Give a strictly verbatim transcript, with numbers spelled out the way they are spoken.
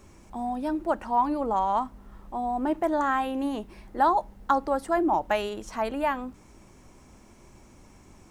อ๋อยังปวดท้องอยู่เหรออ๋อไม่เป็นไรนี่แล้วเอาตัวช่วยหมอไปใช้หรือยัง